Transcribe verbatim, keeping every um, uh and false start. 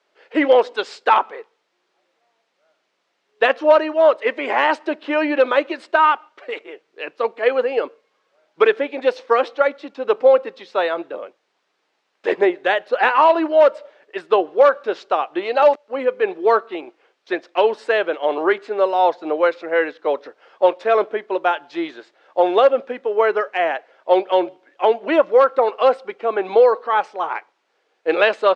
He wants to stop it. That's what He wants. If He has to kill you to make it stop, that's okay with Him. But if He can just frustrate you to the point that you say, I'm done, then he, that's all He wants is the work to stop. Do you know we have been working since oh seven on reaching the lost in the Western heritage culture, on telling people about Jesus, on loving people where they're at, on, on, on we have worked on us becoming more Christ-like and less us